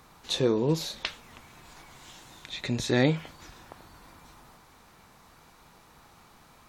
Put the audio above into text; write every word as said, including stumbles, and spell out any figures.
tools, as you can see.